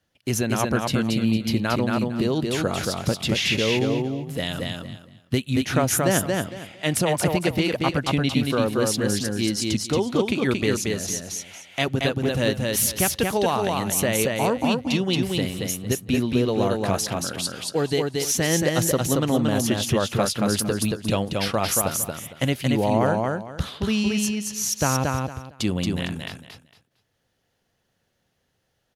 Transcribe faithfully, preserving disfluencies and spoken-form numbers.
is an, is opportunity, an opportunity to not to only not build, build trust, trust, but to but show, show them, them that you, that trust, you trust them. them. And so, and so I think I a big, big opportunity, opportunity for our, for our listeners, listeners is to go, to go look, look at your business, business at, with, at, a, with, a, with a skeptical eye and say, say are, we are we doing things that belittle, belittle our customers, customers or, that or that send, send a subliminal message to our customers that we don't trust them? And if you are, please stop doing that.